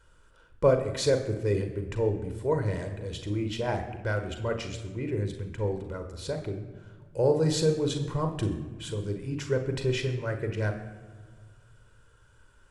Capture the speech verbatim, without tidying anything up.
But except that they had been told beforehand as to each act about as much as the reader has been told about the second, all they said was impromptu, so that each repetition, like a Jap